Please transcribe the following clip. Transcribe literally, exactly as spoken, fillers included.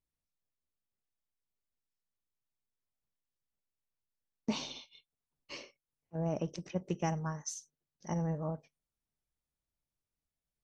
A ver, hay que practicar más, a lo mejor.